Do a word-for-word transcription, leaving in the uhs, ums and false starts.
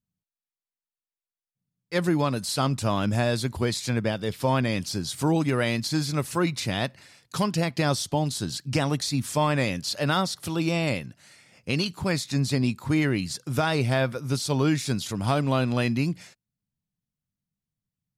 Everyone at some time has a question about their finances. For all your answers in a free chat, contact our sponsors, Galaxy Finance, and ask for Leanne. Any questions, any queries, they have the solutions, from home loan lending